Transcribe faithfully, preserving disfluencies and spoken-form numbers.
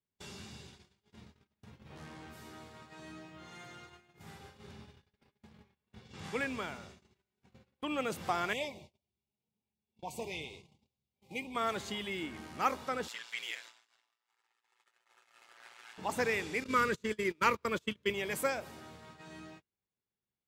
මුලින්ම තුන්වන ස්ථානයේ වසරේ නිර්මාණශීලී නර්තන ශිල්පිනිය වසරේ නිර්මාණශීලී නර්තන ශිල්පිනිය ලෙස